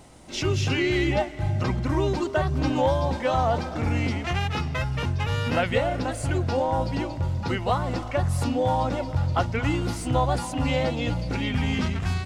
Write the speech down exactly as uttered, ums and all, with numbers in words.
Чужие друг другу так много открыв. Наверное, с любовью бывает, как с морем, отлив снова сменит прилив.